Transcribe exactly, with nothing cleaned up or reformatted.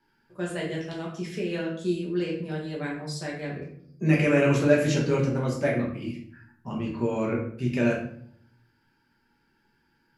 Az egyetlen, aki fél ki lépni a nyilvánosság elé. Nekem erre most a legfrissebb történetem az tegnapi, amikor ki kellett